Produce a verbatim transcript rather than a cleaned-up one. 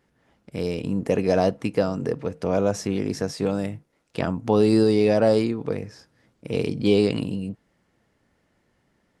eh, intergaláctica donde pues todas las civilizaciones que han podido llegar ahí pues eh, lleguen y